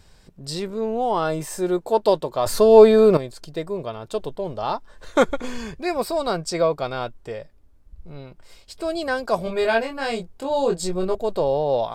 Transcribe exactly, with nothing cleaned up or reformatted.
自分を愛することとかそういうのに尽きていくんかな。ちょっと飛んだでもそうなん違うかなって。うん、人になんか褒められないと自分のことを